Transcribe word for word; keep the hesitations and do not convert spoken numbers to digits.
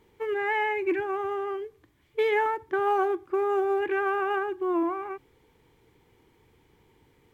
Megron, fiatal korában.